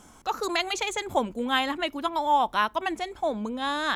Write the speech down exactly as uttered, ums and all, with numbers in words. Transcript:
ก็คือแม่งไม่ใช่เส้นผมกูไงแล้วทำไมกูต้องเอาออกอ่ะก็มันเส้นผมมึงอ่ะ